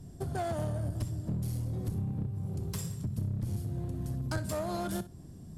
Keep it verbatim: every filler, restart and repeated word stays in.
Unfolded